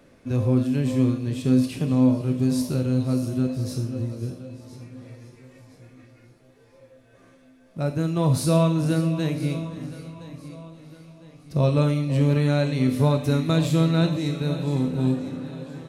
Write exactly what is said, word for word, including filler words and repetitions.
حاج نشد نشست کنار بستر حضرت صدیقه. بعد نه سال زندگی تا حالا اینجوری علی فاطمه شو ندیده بود.